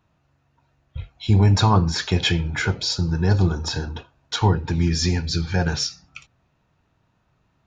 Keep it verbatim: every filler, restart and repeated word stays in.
He went on sketching trips in the Netherlands and toured the museums of Venice.